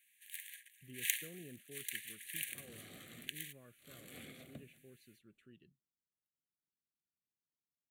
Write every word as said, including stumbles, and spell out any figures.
The Estonian forces were too powerful, and Ingvar fell and the Swedish forces retreated.